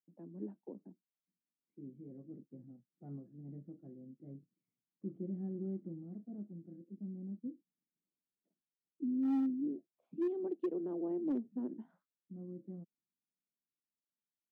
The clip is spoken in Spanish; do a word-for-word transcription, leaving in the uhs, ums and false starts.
Necesitamos las cosas. Sí, cielo, porque ajá, para no tener eso caliente ahí. ¿Tú quieres algo de tomar para comprarte también a ti? Mm, sí, amor, quiero un agua de manzana. Una agüita de